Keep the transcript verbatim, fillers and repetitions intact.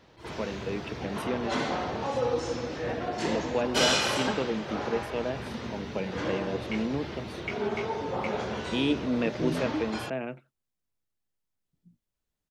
cuarenta y ocho canciones, lo cual da ciento veintitrés horas con cuarenta y dos minutos. Y me puse a pensar